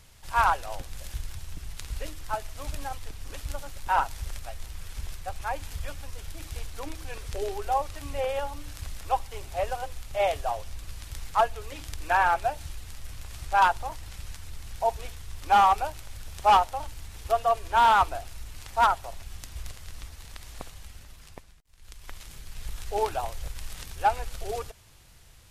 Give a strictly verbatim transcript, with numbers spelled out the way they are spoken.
A-Laute sind als sogenanntes mittleres A zu sprechen. Das heißt, sie dürfen sich nicht den dunklen O-Lauten nähern, noch den helleren Ä-Lauten. Also nicht Name, Vater, auch nicht Name, Vater, sondern Name, Vater. O-Laute, langes O